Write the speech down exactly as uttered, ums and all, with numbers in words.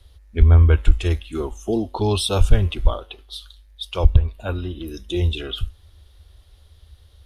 Remember to take your full course of antibiotics. Stopping early is dangerous.